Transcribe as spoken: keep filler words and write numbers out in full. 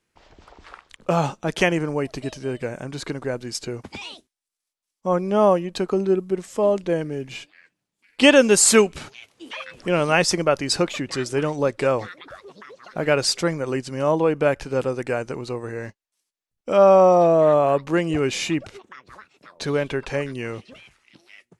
Ugh, I can't even wait to get to the other guy. I'm just going to grab these two. Oh no, you took a little bit of fall damage. Get in the soup! You know, the nice thing about these hook shoots is they don't let go. I got a string that leads me all the way back to that other guy that was over here. Oh, I'll bring you a sheep to entertain you.